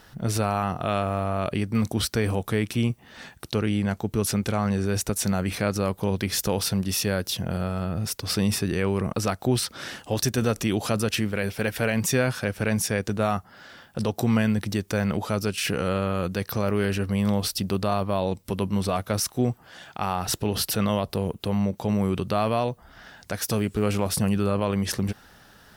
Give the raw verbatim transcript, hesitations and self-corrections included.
za uh, jeden kus tej hokejky, ktorý nakúpil centrálne zväz. Tá cena vychádza okolo tých stoosemdesiat až stosedemdesiat eur za kus. Hoci teda tí uchádzači v referenciách, referencia je teda dokument, kde ten uchádzač deklaruje, že v minulosti dodával podobnú zákazku a spolu s cenou a to, tomu, komu ju dodával, tak z toho vyplýva, že vlastne oni dodávali, myslím, že